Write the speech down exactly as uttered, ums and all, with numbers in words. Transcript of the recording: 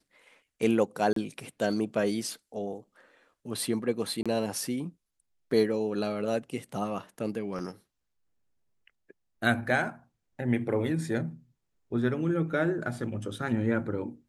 el local que está en mi país o, o siempre cocinan así, pero la verdad que está bastante bueno. Acá, en mi provincia, pusieron un local hace muchos años ya, pero